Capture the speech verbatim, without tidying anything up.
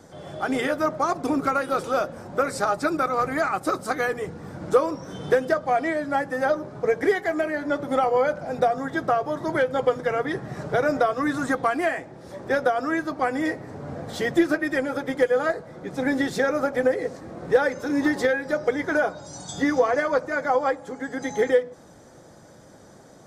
आणि हे जर पाप धुवून काढायचं असलं तर शासन दरबारी असंच सगळ्यांनी जाऊन त्यांच्या पाणी योजना आहे त्याच्यावर प्रक्रिया करणाऱ्या योजना तुम्ही राबवाव्यात आणि दानोळीची ताबडतोब योजना बंद करावी. कारण दानोळीचं जे पाणी आहे ते दानोळीचं पाणी शेतीसाठी देण्यासाठी केलेलं आहे, इचलकरंजी शहरासाठी नाही. या इचलकरंजी शहराच्या पलीकडं जी वाड्या वस्त्या गावं आहेत, छोटी छोटी खेडी आहेत,